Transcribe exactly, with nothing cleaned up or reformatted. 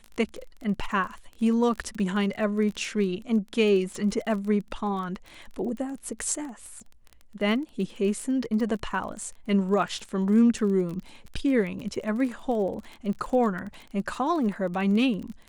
thicket and path. He looked behind every tree and gazed into every pond, but without success. Then he hastened into the palace and rushed from room to room, peering into every hole and corner and calling her by name,